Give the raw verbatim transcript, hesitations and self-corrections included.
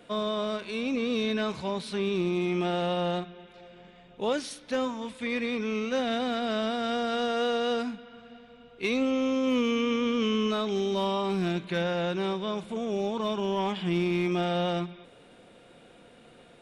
خائنين خصيما واستغفر الله إن الله كان غفورا رحيما.